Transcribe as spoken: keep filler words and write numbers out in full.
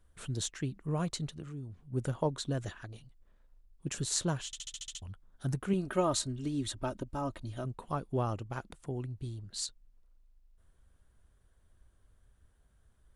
from the street right into the room with the hog's leather hanging, which was slashed on, and the green grass and leaves about the balcony hung quite wild about the falling beams.